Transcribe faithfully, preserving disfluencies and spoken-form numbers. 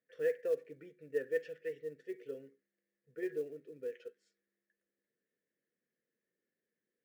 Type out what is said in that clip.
Projekte auf Gebieten der wirtschaftlichen Entwicklung, Bildung und Umweltschutz.